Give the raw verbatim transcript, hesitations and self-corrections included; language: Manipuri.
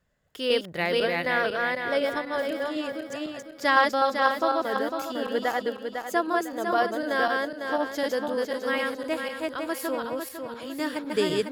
ꯀꯦꯕ ꯗ꯭ꯔꯥꯏꯕꯔꯅ ꯂꯩꯐꯝ ꯑꯗꯨꯒꯤ ꯆꯥꯕ ꯃꯐꯝ ꯑꯗꯨ ꯊꯤꯕꯗ ꯑꯗꯨꯝ ꯆꯃꯝꯅꯕ ꯑꯗꯨꯅ ꯈꯣꯡꯆꯠ ꯑꯗꯨ ꯅꯨꯡꯉꯥꯏꯔꯝꯗꯦ ꯑꯃꯁꯨꯡ ꯍꯩꯅꯍꯟꯗꯦ꯫